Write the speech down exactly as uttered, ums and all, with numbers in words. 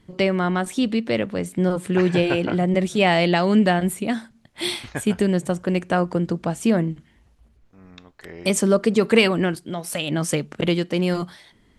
tema más hippie, pero pues no fluye la energía de la abundancia si tú no estás conectado con tu pasión. Mm, ok. Eso es lo que yo creo, no, no sé, no sé, pero yo he tenido